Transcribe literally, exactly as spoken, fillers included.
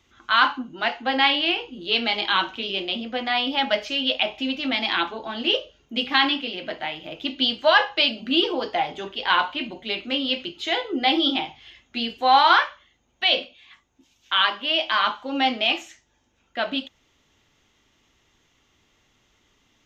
आप मत बनाइए, ये मैंने आपके लिए नहीं बनाई है बच्चे। ये एक्टिविटी मैंने आपको ओनली दिखाने के लिए बताई है कि पी फॉर पिग भी होता है, जो कि आपकी बुकलेट में ये पिक्चर नहीं है। P for pig. आगे आपको मैं नेक्स्ट कभी